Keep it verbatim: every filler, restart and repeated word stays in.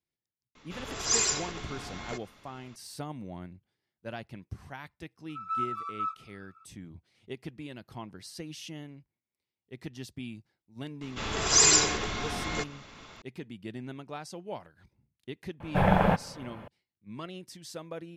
Even if it's just one person, I will find someone that I can practically give a care to. It could be in a conversation. It could just be lending, listening. It could be getting them a glass of water. It could be, you know, money to somebody